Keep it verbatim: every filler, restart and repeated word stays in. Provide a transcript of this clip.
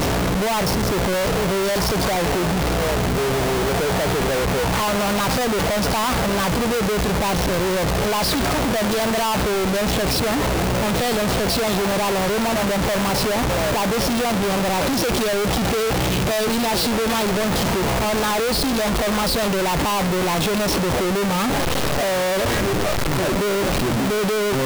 O artiste réel sexualité. On a fait le constat, on a trouvé d'autres cas sérieux. La suite deviendra pour l'inspection. On fait l'inspection générale, on remonte l'information. La décision viendra. Tout ce qui est occupé, euh, inarchivement, ils vont quitter. On a reçu l'information de la part de la jeunesse de Koloma, euh, de, de, de,